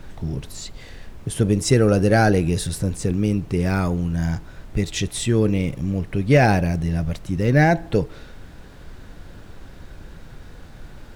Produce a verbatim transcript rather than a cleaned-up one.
corsi. Questo pensiero laterale che sostanzialmente ha una percezione molto chiara della partita in atto